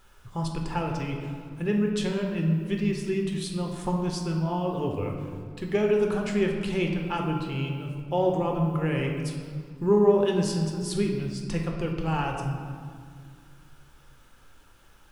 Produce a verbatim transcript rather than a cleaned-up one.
hospitality, and in return invidiously to smell fungus them all over, to go to the country of Kate of Aberdeen, of Auld Robin Grey, its rural innocence and sweetness, take up their plaids, and